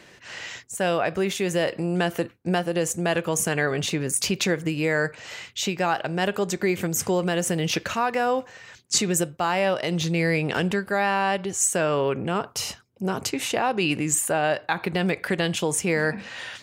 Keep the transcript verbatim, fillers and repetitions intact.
So I believe she was at Method, Methodist Medical Center when she was Teacher of the Year. She got a medical degree from School of Medicine in Chicago. She was a bioengineering undergrad, so not not too shabby, these uh, academic credentials here.